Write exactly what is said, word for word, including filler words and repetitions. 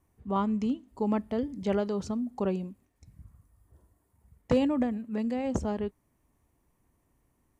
வாந்தி, குமட்டல், ஜலதோஷம் குறையும். தேனுடன் வெங்காய சாறு